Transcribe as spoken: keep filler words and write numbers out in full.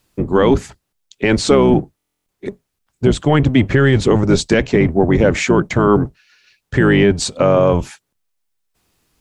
growth. And so there's going to be periods over this decade where we have short-term periods of